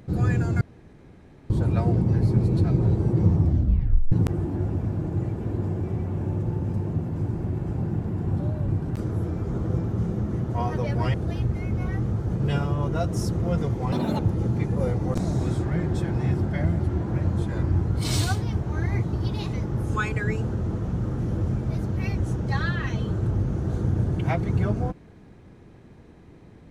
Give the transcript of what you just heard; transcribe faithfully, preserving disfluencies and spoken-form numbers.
going on alone. This is challenge. All the wine. No, that's where the wine. The people that work was rich, and his parents were rich, and no, they weren't. He didn't. Winery. His parents died. Happy Gilmore.